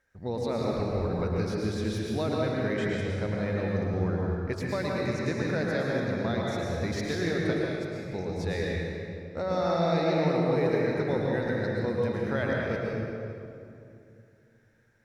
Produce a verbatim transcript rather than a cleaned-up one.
Well, it's not an open border, but this is just flood of immigration that's coming in over the border. It's funny because Democrats have in their mindset, they stereotype people and say, uh, you know, in a way, they're going to come over here, they're going to vote Democratic, but